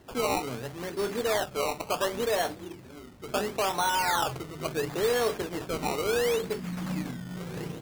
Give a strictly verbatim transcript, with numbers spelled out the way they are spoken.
me dou direto, eu faço bem direto. Para informar o que aconteceu, se ele me chamou.